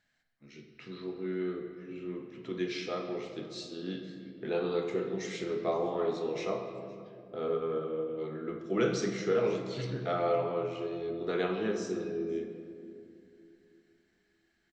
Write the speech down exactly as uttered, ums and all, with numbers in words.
J'ai toujours eu plus, ou- plutôt des chats quand j'étais petit. Et là, même actuellement, je suis chez mes parents et ils ont un chat. Euh, le problème, c'est que je suis allergique. Alors, j'ai mon allergie, elle s'est